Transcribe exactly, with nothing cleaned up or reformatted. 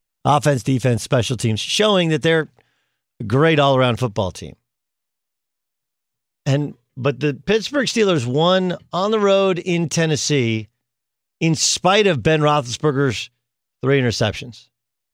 Offense, defense, special teams, showing that they're a great all-around football team. And but the Pittsburgh Steelers won on the road in Tennessee in spite of Ben Roethlisberger's three interceptions.